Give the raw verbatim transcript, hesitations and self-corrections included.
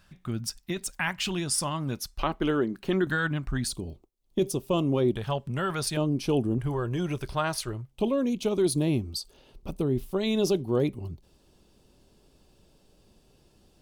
goods, it's actually a song that's popular in kindergarten and preschool. It's a fun way to help nervous young children who are new to the classroom to learn each other's names, but the refrain is a great one.